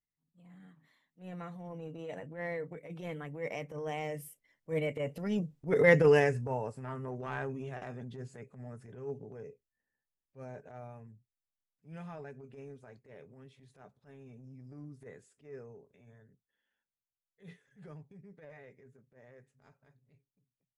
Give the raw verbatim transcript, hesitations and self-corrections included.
Yeah, me and my homie, we like we're, we're again like we're at the last we're at that three we're at the last boss, and I don't know why we haven't just said come on, let's get it over with. But um, you know how like with games like that, once you stop playing, you lose that skill, and going back is a bad time.